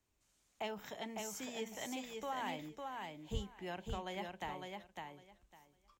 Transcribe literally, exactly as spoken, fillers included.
Ewch yn syth yn eich blaen, heibio'r goleuadau.